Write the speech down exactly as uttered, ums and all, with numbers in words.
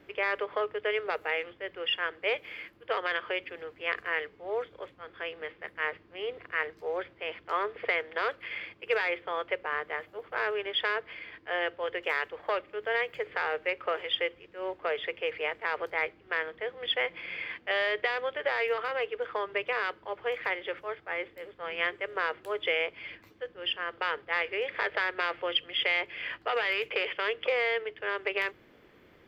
گرد و خاک بذاریم و برای روز دوشنبه تو دامنه‌های جنوبی البرز، استان‌هایی مثل قزوین، البرز، تهران، سمنان دیگه برای ساعات بعد از ظهر و اوایل شب باد و گرد و خاک رو دارن که سبب کاهش دید و کاهش کیفیت هوا در این مناطق میشه. در مورد دریا هم اگه بخوام بگم آب‌های خلیج فارس برای سه روز آینده مواجه، روز دوشنبه هم دریای خزر مواج میشه و برای تهران که میتونم بگم